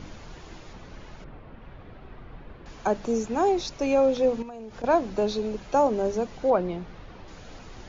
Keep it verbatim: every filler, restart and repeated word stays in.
А ты знаешь, что я уже в Minecraft даже летал на законе?